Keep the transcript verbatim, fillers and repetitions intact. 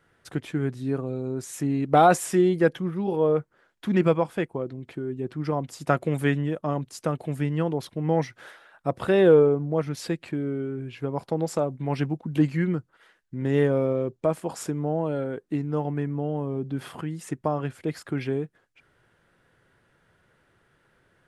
Ce que tu veux dire, euh, c'est, bah, c'est, il y a toujours, euh, tout n'est pas parfait, quoi. Donc, euh, il y a toujours un petit inconvénient, un petit inconvénient dans ce qu'on mange. Après, euh, moi, je sais que je vais avoir tendance à manger beaucoup de légumes, mais euh, pas forcément euh, énormément euh, de fruits. C'est pas un réflexe que j'ai.